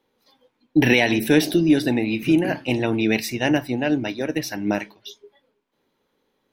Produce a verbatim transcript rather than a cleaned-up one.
Realizó estudios de medicina en la Universidad Nacional Mayor de San Marcos.